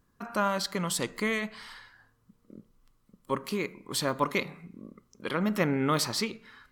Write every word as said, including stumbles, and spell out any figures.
es que no sé qué... ¿Por qué? O sea, ¿por qué? Realmente no es así.